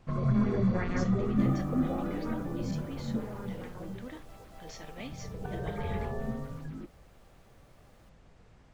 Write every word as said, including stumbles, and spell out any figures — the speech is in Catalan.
Les activitats econòmiques del municipi són l'agricultura, els serveis i el balneari.